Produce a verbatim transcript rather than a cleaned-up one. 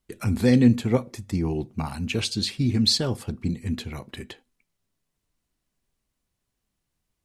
and then interrupted the old man just as he himself had been interrupted.